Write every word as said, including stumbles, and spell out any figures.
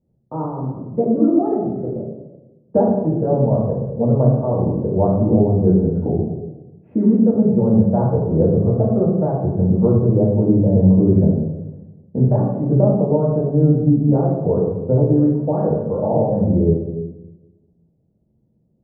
um, that you would want to be treated. That's Giselle Marcus, one of my colleagues at WashU Olin Business School. She recently joined the faculty as a professor of practice in diversity, equity, and inclusion. In fact, she's about to launch a new D E I course that will be required for all M B As